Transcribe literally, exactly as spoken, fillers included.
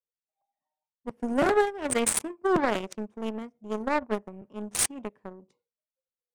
The following is a simple way to implement the logarithm in pseudocode.